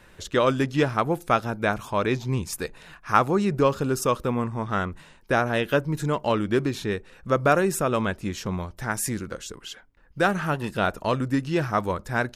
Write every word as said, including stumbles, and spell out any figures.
که آلودگی هوا فقط در خارج نیست. هوای داخل ساختمان ها هم در حقیقت میتونه آلوده بشه و برای سلامتی شما تأثیر داشته باشه. در حقیقت آلودگی هوا ترکیب